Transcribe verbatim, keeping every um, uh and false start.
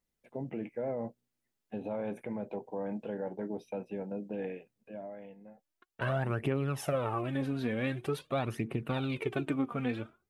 Es complicado. Esa vez que me tocó entregar degustaciones de, de avena. Ah, ¿verdad que aún has trabajado en esos eventos, parce? ¿Qué tal, qué tal te fue con eso?